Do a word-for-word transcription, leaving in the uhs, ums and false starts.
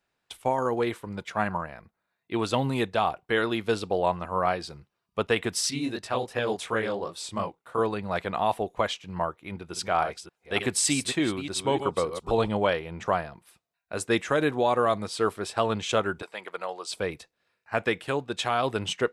far away from the trimaran. It was only a dot, barely visible on the horizon, but they could see the telltale trail of smoke curling like an awful question mark into the sky. They could see, too, the smoker boats pulling away in triumph. As they treaded water on the surface, Helen shuddered to think of Enola's fate. Had they killed the child and stripped